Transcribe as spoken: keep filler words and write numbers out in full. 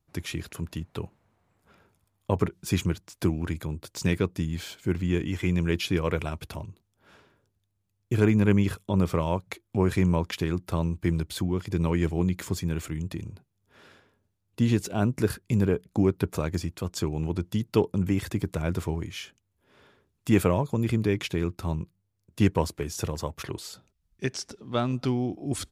der Geschichte von Tito. Aber es ist mir zu traurig und zu negativ, für wie ich ihn im letzten Jahr erlebt habe. Ich erinnere mich an eine Frage, die ich ihm mal gestellt habe bei einem Besuch in der neuen Wohnung von seiner Freundin. Die ist jetzt endlich in einer guten Pflegesituation, wo der Tito ein wichtiger Teil davon ist. Die Frage, die ich ihm gestellt habe, die passt besser als Abschluss. Jetzt, wenn du auf